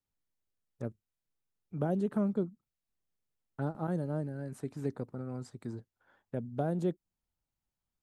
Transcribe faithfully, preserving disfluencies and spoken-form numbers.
Ya bence kanka, a- aynen aynen aynen sekizde kapanan on sekizi. Ya bence